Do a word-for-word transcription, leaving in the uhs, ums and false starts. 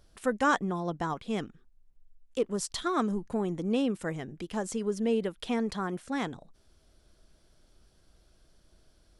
forgotten all about him. It was Tom who coined the name for him because he was made of Canton flannel.